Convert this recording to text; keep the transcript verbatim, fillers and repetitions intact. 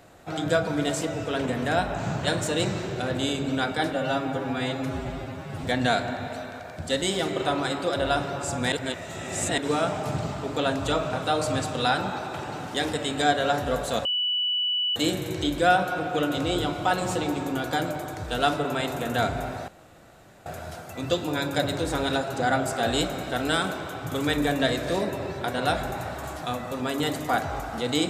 Tiga kombinasi pukulan ganda yang sering uh, digunakan dalam bermain ganda. Jadi yang pertama itu adalah smash, yang kedua pukulan chop atau smash pelan, yang ketiga adalah drop shot. Jadi tiga pukulan ini yang paling sering digunakan dalam bermain ganda. Untuk mengangkat itu sangatlah jarang sekali karena bermain ganda itu adalah uh, bermainnya cepat. Jadi